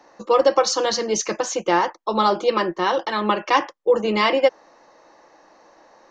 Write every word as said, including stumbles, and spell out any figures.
suport de persones amb discapacitat o malaltia mental en el mercat ordinari de treball.